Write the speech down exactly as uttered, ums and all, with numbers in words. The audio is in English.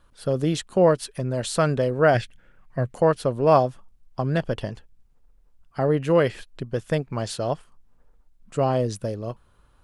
So these courts in their Sunday rest are courts of love, omnipotent. I rejoice to bethink myself, dry as they look,